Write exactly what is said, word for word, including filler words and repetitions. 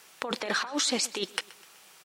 Porterhouse Stick.